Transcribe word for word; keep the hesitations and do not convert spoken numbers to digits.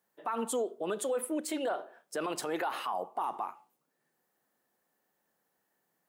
帮助我们作为父亲的怎么成为一个好爸爸。